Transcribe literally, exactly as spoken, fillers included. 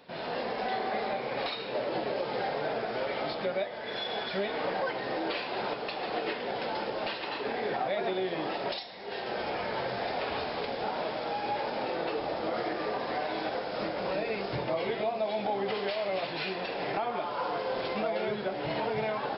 Just go back. Three. Anthony. Ahorita anda con un poquito que ahora la piscina. Habla. Anda que le grita.